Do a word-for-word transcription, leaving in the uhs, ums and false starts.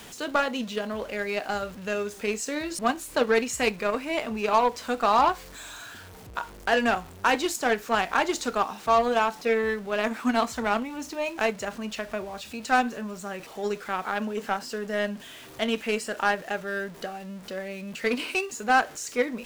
stood by the general area of those Pacers. Once the ready, set, go hit and we all took off, I, I don't know, I just started flying. I just took off, followed after what everyone else around me was doing. I definitely checked my watch a few times and was like, holy crap, I'm way faster than any pace that I've ever done during training. So that scared me.